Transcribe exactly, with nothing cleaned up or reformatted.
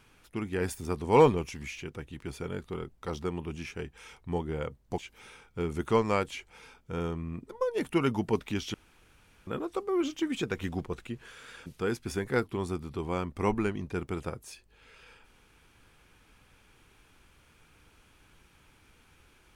z których ja jestem zadowolony oczywiście, takich piosenek, które każdemu do dzisiaj mogę wykonać. No niektóre głupotki jeszcze, no to były rzeczywiście takie głupotki. To jest piosenka, którą zatytułowałem Problem interpretacji.